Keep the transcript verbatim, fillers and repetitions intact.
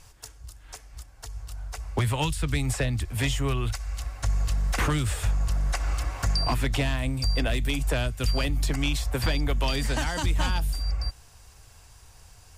We've also been sent visual proof of a gang in Ibiza that went to meet the Venga Boys on our behalf.